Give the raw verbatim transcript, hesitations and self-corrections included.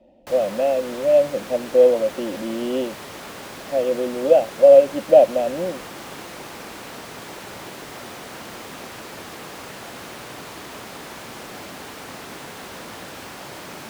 ก่อนหน้านี้ก็ยังเห็นทำตัวปกติดีใครจะไปรู้ล่ะว่าเราคิดแบบนั้น